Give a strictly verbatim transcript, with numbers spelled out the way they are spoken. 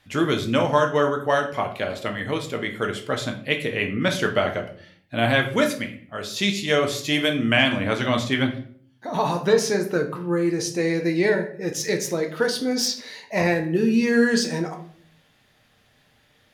Druva's No Hardware Required podcast. I'm your host, W. Curtis Preston, aka Mister Backup, and I have with me our C T O, Stephen Manley. How's it going, Stephen? Oh, this is the greatest day of the year. It's it's like Christmas and New Year's and